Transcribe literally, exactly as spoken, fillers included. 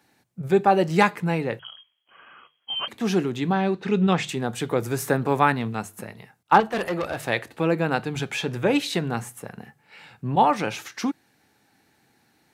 wypadać jak najlepiej. Niektórzy ludzie mają trudności na przykład z występowaniem na scenie. Alter ego efekt polega na tym, że przed wejściem na scenę możesz wczuć